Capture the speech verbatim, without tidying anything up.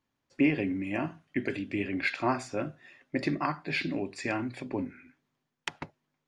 Beringmeer über die Beringstraße mit dem Arktischen Ozean verbunden.